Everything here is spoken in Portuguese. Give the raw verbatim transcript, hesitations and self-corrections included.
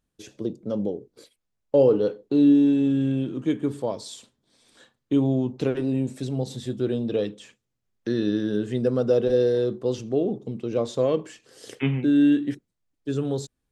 Explico-te na boa. Olha, eh, o que é que eu faço? Eu tre- fiz uma licenciatura em Direitos. Eh, vim da Madeira para Lisboa, como tu já sabes, Uhum. eh, e fiz uma